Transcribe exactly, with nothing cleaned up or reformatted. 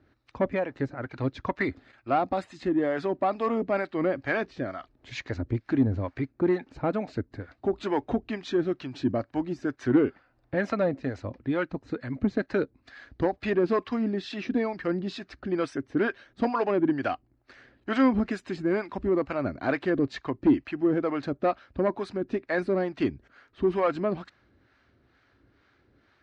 커피 아르케에서 아르케 더치커피, 라파스티체리아에서 판도르 파네토네 베네치아나, 주식회사 빅그린에서 빅그린 사 종 세트, 콕 집어 콕김치에서 김치 맛보기 세트를, 앤서 나인틴에서 리얼톡스 앰플 세트, 더필에서 토일리시 휴대용 변기 시트 클리너 세트를 선물로 보내드립니다. 요즘 팟캐스트 시대는 커피보다 편안한 아르케 더치커피, 피부의 해답을 찾다 더마코스메틱 앤서 나인틴, 소소하지만 확